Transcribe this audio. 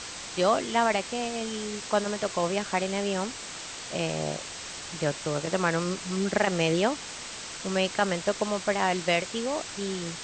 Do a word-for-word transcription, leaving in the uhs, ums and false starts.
Yo, la verdad que el- cuando me tocó viajar en avión, eh, yo tuve que tomar un, un remedio, un medicamento como para el vértigo y